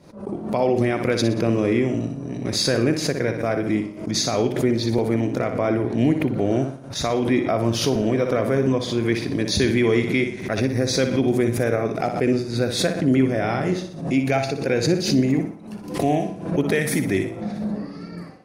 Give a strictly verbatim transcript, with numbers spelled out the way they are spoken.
O Paulo vem apresentando aí um, um excelente secretário de, de saúde que vem desenvolvendo um trabalho muito bom. A saúde avançou muito através dos nossos investimentos. Você viu aí que a gente recebe do governo federal apenas dezessete mil reais e gasta trezentos mil com o T F D.